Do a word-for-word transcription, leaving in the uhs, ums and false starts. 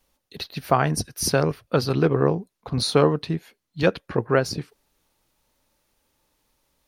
It defines itself as a liberal, conservative, yet progressive